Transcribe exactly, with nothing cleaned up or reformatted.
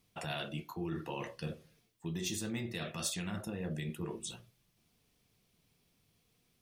di Cole Porter fu decisamente appassionata e avventurosa.